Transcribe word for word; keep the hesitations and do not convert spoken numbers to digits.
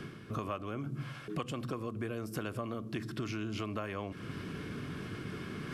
kowadłem, początkowo odbierając telefony od tych, którzy żądają